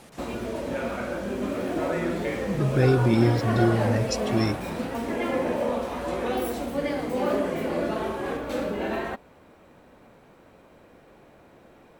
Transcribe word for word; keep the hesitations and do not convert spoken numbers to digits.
The baby is due next week.